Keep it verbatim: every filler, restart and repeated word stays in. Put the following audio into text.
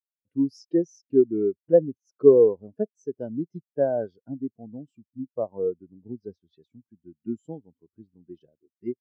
Tous, qu'est-ce que le Planet Score? En fait, c'est un étiquetage indépendant soutenu par euh, de nombreuses associations, plus de deux cents entreprises l'ont déjà adopté.